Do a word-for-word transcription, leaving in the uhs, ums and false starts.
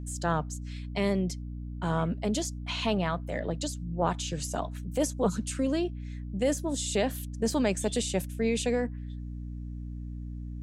stops and um, and just hang out there. Like, just watch yourself. This will truly, this will shift. This will make such a shift for you, Sugar.